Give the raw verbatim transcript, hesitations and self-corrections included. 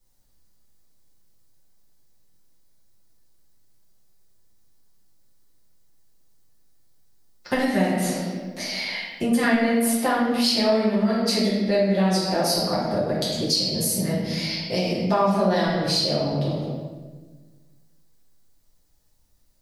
Evet. İnternetten bir şey oynamak çocukların birazcık daha sokakta vakit geçirmesini e, baltalayan bir şey oldu.